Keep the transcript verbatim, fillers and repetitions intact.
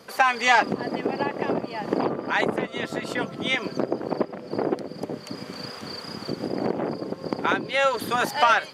Сам вяз. Адеваракам вяз. Айцанеш еще к ним. А мне со спарт.